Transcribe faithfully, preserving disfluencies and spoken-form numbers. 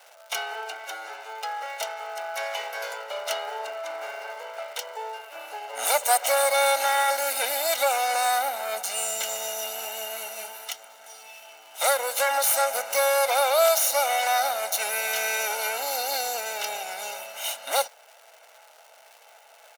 ये तो तेरे नाल ही रहना जी, हर दम संग तेरे सहना जी।